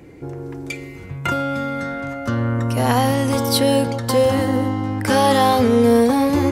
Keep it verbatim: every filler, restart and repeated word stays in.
Geldi çöktü karanlığım.